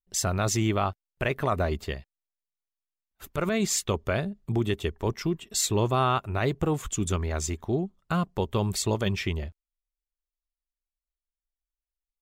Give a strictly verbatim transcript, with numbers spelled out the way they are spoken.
sa nazýva Prekladajte. V prvej stope budete počuť slová najprv v cudzom jazyku a potom v slovenčine.